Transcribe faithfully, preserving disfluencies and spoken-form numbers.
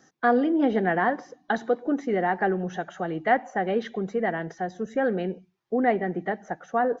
En línies generals, es pot considerar que l'homosexualitat segueix considerant-se socialment una identitat sexual.